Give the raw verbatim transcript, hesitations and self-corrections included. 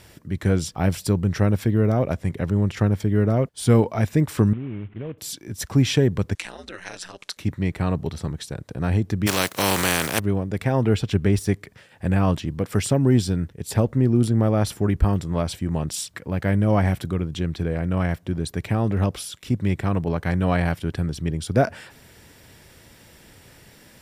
because I've still been trying to figure it out. I think everyone's trying to figure it out. So I think for me, you know, it's it's cliche, but the calendar has helped keep me accountable to some extent. And I hate to be like, oh man, everyone, the calendar is such a basic analogy, but for some reason, it's helped me losing my last forty pounds in the last few months. Like, I know I have to go to the gym today. I know I have to do this. The calendar helps keep me accountable. Like, I know I have to attend this meeting. So that